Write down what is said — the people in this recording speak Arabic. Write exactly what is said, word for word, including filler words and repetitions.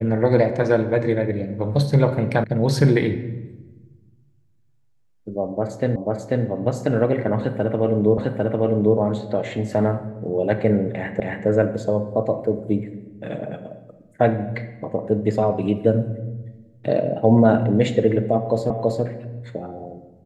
إن الراجل اعتزل بدري بدري، يعني فان باستن لو كان كان كان وصل لإيه؟ فان باستن فان باستن فان باستن الراجل كان واخد ثلاثة بالون دور، واخد ثلاثة بالون دور وعنده ستة وعشرين سنة، ولكن اعت- اعتزل بسبب خطأ طبي. آه، فج خطأ طبي صعب جدا. آه، هما المشط الرجل بتاعه اتكسر اتكسر